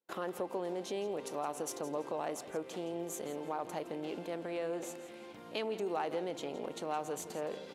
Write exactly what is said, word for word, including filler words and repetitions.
confocal imaging, which allows us to localize proteins in wild-type and mutant embryos. And we do live imaging, which allows us to